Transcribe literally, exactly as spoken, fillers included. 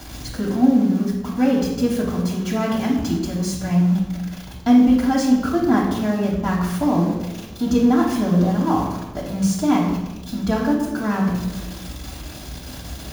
It could only with great difficulty drag empty to the spring, and because he could not carry it back full, he did not fill it at all, but instead he dug up the ground